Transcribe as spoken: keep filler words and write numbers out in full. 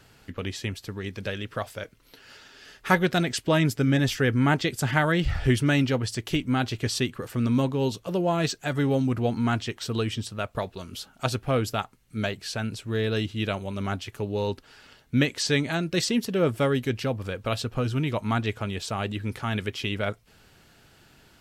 Everybody seems to read the Daily Prophet. Hagrid then explains the Ministry of Magic to Harry, whose main job is to keep magic a secret from the Muggles, otherwise everyone would want magic solutions to their problems. I suppose that makes sense, really. You don't want the magical world mixing, and they seem to do a very good job of it, but I suppose when you've got magic on your side, you can kind of achieve